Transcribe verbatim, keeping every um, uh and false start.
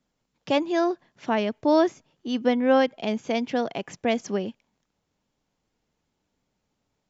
Cairnhill Fire Post Eben Road and Central Expressway